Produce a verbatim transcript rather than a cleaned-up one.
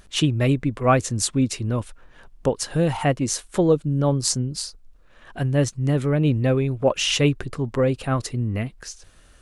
She may be bright and sweet enough, but her head is full of nonsense, and there's never any knowing what shape it'll break out in next.